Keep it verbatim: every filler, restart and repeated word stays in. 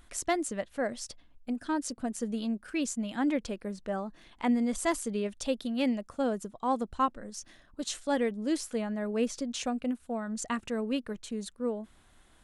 expensive at first, in consequence of the increase in the undertaker's bill and the necessity of taking in the clothes of all the paupers, which fluttered loosely on their wasted, shrunken forms after a week or two's gruel.